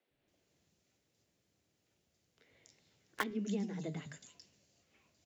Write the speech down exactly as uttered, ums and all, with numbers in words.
А не мне надо так.